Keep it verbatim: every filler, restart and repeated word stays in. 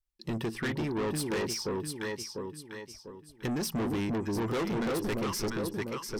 into three D world space. In this movie, we'll build a mouse pickaxe